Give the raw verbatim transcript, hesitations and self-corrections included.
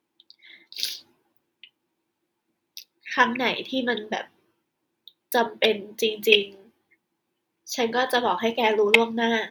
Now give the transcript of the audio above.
ครั้งไหนที่มันแบบจำเป็นจริง ๆ ฉันก็จะบอกให้แกรู้ล่วงหน้า